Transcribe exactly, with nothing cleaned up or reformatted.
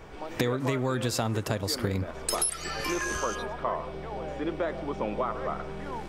They were they were just on the title screen. Sniff the person's car. Send it back to us on Wi-Fi.